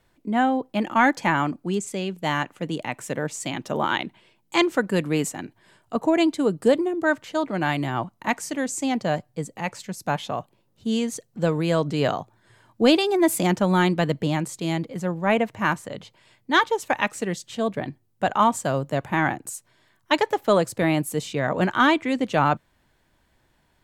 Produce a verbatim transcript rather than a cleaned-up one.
No, in our town, we save that for the Exeter Santa line. And for good reason. According to a good number of children I know, Exeter Santa is extra special. He's the real deal. Waiting in the Santa line by the bandstand is a rite of passage, not just for Exeter's children, but also their parents. I got the full experience this year when I drew the job